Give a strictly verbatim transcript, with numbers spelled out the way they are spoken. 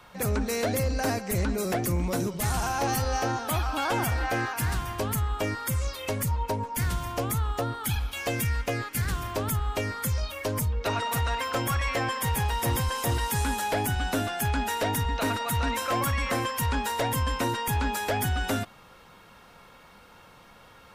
डोले ले लागेलो तू मधुबाला